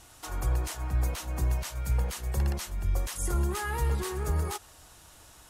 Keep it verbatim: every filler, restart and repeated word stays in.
So why do